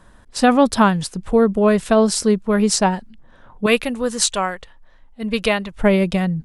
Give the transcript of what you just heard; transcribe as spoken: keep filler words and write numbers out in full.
Several times the poor boy fell asleep where he sat, wakened with a start, and began to pray again.